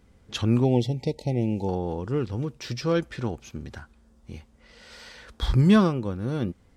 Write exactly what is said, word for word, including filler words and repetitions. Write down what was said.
전공을 선택하는 거를 너무 주저할 필요 없습니다. 예. 분명한 거는